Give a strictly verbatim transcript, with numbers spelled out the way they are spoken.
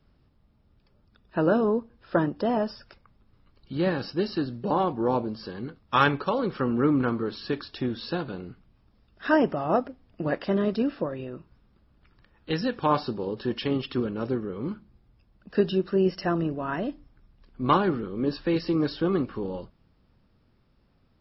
Hello, front desk. Yes, this is Bob Robinson. I'm calling from room number six two seven. Hi, Bob. What can I do for you? Is it possible to change to another room? Could you please tell me why? My room is facing the swimming pool.